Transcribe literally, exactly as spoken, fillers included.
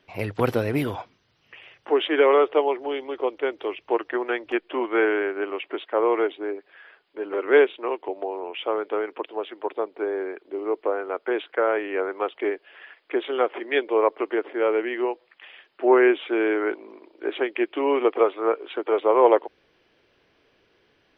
el puerto de Vigo? Pues sí, la verdad estamos muy muy contentos porque una inquietud de, de los pescadores de, del Berbés, ¿no? Como saben, también el puerto más importante de Europa en la pesca y además que, que es el nacimiento de la propia ciudad de Vigo, pues eh, esa inquietud la trasla- se trasladó a la